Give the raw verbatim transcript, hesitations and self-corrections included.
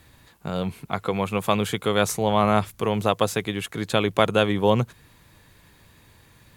Um, ako možno fanúšikovia Slovana v prvom zápase, keď už kričali Pardaví von.